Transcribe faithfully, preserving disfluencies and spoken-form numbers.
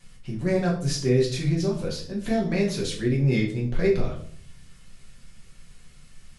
He ran up the stairs to his office and found Mansus reading the evening paper.